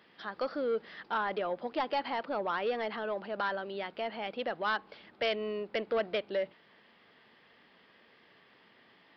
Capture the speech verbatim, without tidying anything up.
ค่ะก็คือเดี๋ยวพกยาแก้แพ้เผื่อไว้ยังไงทางโรงพยาบาลเรามียาแก้แพ้ที่แบบว่าเป็นเป็นตัวเด็ดเลย